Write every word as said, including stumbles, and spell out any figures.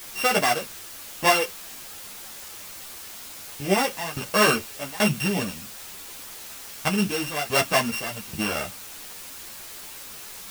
thought about it, but what on earth am I doing? How many days do I have left on this Emmett era?